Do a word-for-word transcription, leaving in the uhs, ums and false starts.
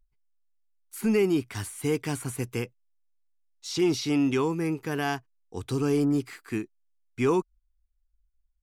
常に活性化させて、心身両面から衰えにくく病気